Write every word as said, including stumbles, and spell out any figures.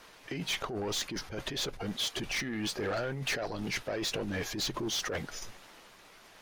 Each course gives participants to choose their own challenge based on their physical strength.